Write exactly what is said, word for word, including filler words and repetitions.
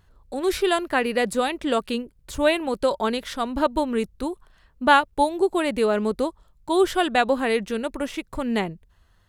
অনুশীলনকারীরা joint locking থ্রোয়ের মতো অনেক সম্ভাব্য মৃত্যু বা পঙ্গু করে দেওয়ার মতো কৌশল ব্যবহারের জন্য প্রশিক্ষণ নেন।